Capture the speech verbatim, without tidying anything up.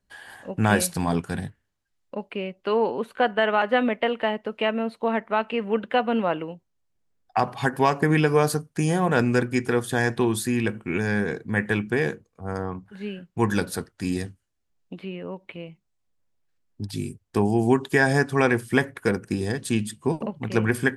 ना ओके। इस्तेमाल करें। ओके, तो उसका दरवाजा मेटल का है तो क्या मैं उसको हटवा के वुड का बनवा लूं? आप हटवा के भी लगवा सकती हैं, और अंदर की तरफ चाहे तो उसी लक, मेटल पे जी। वुड लग सकती है। जी ओके। जी। तो वो वुड क्या है, थोड़ा रिफ्लेक्ट करती है चीज को, ओके। मतलब रिफ्लेक्ट